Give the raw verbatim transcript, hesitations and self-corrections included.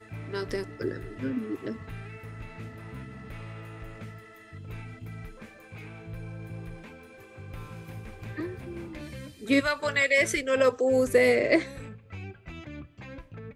No tengo la menor idea. Yo iba a poner ese y no lo puse.